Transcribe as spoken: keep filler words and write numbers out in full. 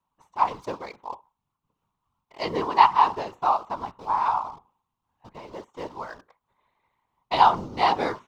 I'm so grateful. And then when I have those thoughts, I'm like, wow, okay, this did work. And I'll never